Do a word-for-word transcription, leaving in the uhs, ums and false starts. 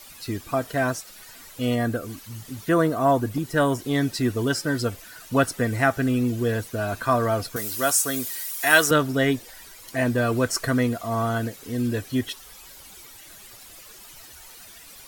to podcast and filling all the details into the listeners of what's been happening with uh, Colorado Springs Wrestling as of late and uh, what's coming on in the future.